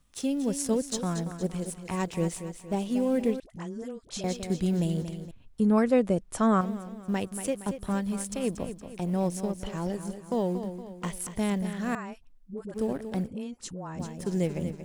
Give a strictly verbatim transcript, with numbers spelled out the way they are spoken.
King was so charmed with his address that he ordered a little chair to be made, in order that Tom might sit upon his table, and also a pallet of gold, a span high, with a door an inch wide, to live in.